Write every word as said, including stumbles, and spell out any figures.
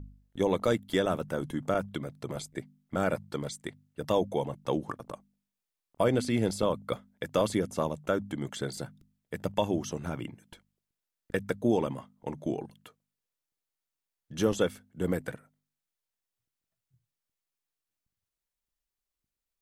jolla kaikki elävä täytyy päättymättömästi, määrättömästi ja taukoamatta uhrata. Aina siihen saakka, että asiat saavat täyttymyksensä, että pahuus on hävinnyt, että kuolema on kuollut. Joseph de Maistre.